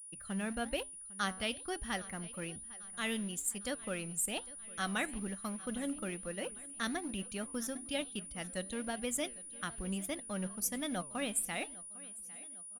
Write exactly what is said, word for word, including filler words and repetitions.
এখনৰ বাবে আটাইতকৈ ভাল কাম কৰিম আৰু নিশ্চিত কৰিম যে আমাৰ ভুল সংশোধন কৰিবলৈ আমাক দ্বিতীয় সুযোগ দিয়াৰ সিদ্ধান্তটোৰ বাবে যেন আপুনি যেন অনুশোচনা নকৰে, ছাৰ।